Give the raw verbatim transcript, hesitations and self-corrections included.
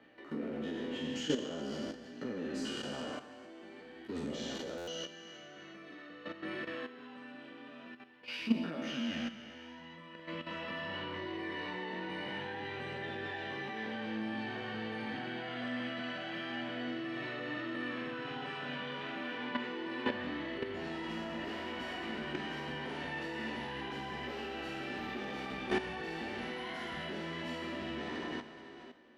Będzie ci przy okazji pewien sygnał. Zmierzasz. Sztuka przemiany.